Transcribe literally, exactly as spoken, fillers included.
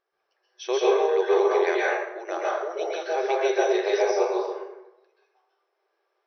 Solo logró crear una única fábrica de telas de algodón.